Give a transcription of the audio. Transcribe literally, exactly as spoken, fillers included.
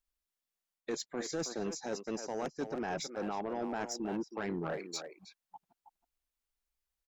Its persistence has been selected to match the nominal maximum frame rate.